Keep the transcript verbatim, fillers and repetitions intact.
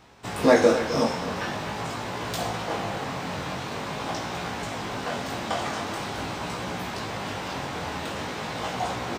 Like that. Oh.